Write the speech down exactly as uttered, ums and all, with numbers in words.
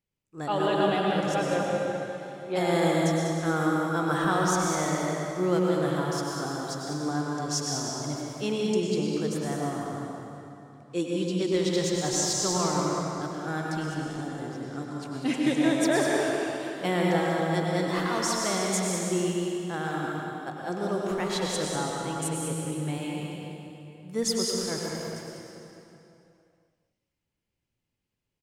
let and um, I'm a house head, grew up in the house clubs and love disco. And if any D J puts that on, it, you, there's just a storm of aunties and others and uncles running to the dance floor. And, uh, and, and house fans can be um, a, a little precious about things that get remade. This was perfect.